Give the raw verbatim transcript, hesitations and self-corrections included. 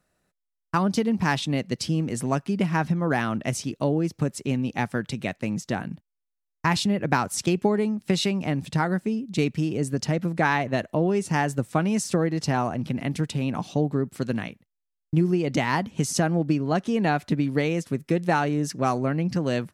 Talented and passionate, the team is lucky to have him around as he always puts in the effort to get things done. Passionate about skateboarding, fishing, and photography, J P is the type of guy that always has the funniest story to tell and can entertain a whole group for the night. Newly a dad, his son will be lucky enough to be raised with good values while learning to live